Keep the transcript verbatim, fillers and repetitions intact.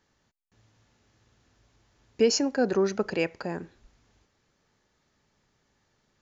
песенка дружба крепкая